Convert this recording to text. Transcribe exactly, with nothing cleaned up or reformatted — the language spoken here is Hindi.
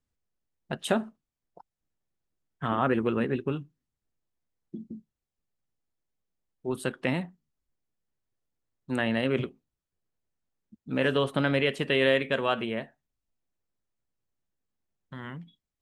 अच्छा। हाँ बिल्कुल भाई बिल्कुल। पूछ सकते हैं। नहीं नहीं बिल्कुल। मेरे दोस्तों ने मेरी अच्छी तैयारी करवा दी है। हम्म।